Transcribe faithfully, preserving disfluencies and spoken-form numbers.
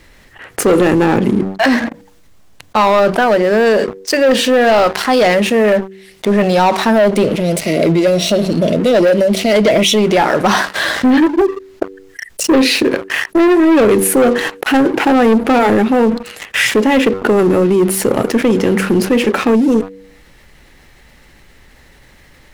坐在那里。哦，但我觉得这个是攀岩是，就是你要攀到顶上才比较好嘛。那我觉得能攀一点是一点吧。确实，但是还有一次攀攀到一半，然后实在是根本没有力气了，就是已经纯粹是靠硬。